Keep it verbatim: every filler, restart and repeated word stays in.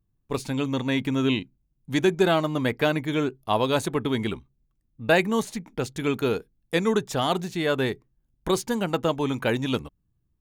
പ്രശ്നങ്ങൾ നിർണ്ണയിക്കുന്നതിൽ വിദഗ്ധരാണെന്ന് മെക്കാനിക്കുകൾ അവകാശപ്പെട്ടുവെങ്കിലും ഡയഗ്നോസ്റ്റിക് ടെസ്റ്റുകൾക്ക് എന്നോട് ചാർജ് ചെയ്യാതെ പ്രശ്നം കണ്ടെത്താൻ പോലും കഴിഞ്ഞില്ലെന്നും.